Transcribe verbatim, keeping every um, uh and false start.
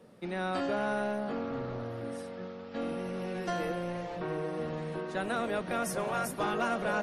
Já não me alcançam as palavras